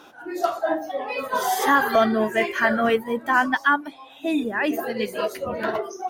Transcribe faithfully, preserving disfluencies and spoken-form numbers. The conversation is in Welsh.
Lladdon nhw fe pan oedd e dan amheuaeth yn unig.